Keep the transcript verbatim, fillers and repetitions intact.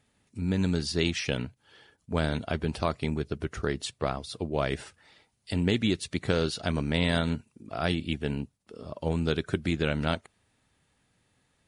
minimization when I've been talking with a betrayed spouse, a wife. And maybe it's because I'm a man. I even uh, own that it could be that I'm not